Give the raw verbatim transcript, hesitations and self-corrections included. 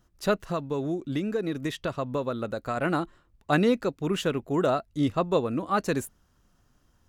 ಛತ್ ಹಬ್ಬವು ಲಿಂಗ ನಿರ್ದಿಷ್ಟ ಹಬ್ಬವಲ್ಲದ ಕಾರಣ ಅನೇಕ ಪುರುಷರು ಕೂಡ ಈ ಹಬ್ಬವನ್ನು ಆಚರಿಸುತ್ತಾರೆ.